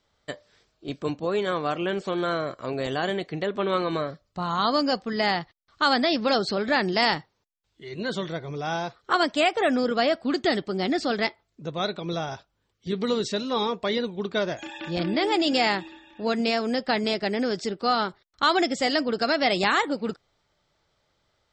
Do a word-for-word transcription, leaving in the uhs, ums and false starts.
இப்ப போய் நான் வரலன்னு சொன்னா அவங்க எல்லாரும் என்ன கிண்டல் பண்ணுவாங்கம்மா. பாவங்க புள்ள, அவன் தான் இவ்வளவு சொல்றான்ல. என்ன சொல்ற கமலா? அவன் கேக்குற நூறு ரூபாய குடுத்து அனுப்புங்கன்னு சொல்றேன். இந்த பாரு கமலா, இவ்வளவு செல்லம் பையனுக்கு கொடுக்காத. என்னங்க நீங்க ஒன்னே ஒண்ணு கண்ணே கண்ணுன்னு வச்சிருக்கோம், அவனுக்கு செல்லம் கொடுக்காம வேற யாருக்கு குடுக்க?